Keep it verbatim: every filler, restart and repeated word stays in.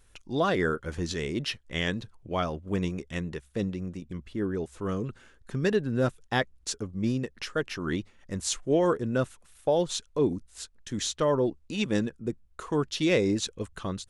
liar of his age, and, while winning and defending the imperial throne, committed enough acts of mean treachery and swore enough false oaths to startle even the courtiers of Constantinople.